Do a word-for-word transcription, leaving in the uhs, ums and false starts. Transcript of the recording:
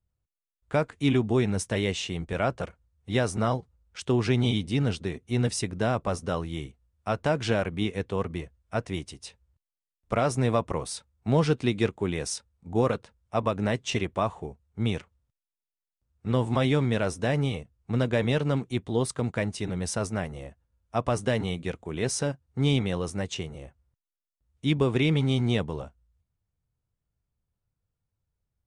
Как и любой настоящий император, я знал, что уже не единожды и навсегда опоздал ей, а также Орби эт Орби, ответить. Праздный вопрос: может ли Геркулес, город, обогнать черепаху, мир? Но в моем мироздании, многомерном и плоском континууме сознания, опоздание Геркулеса не имело значения. Ибо времени не было.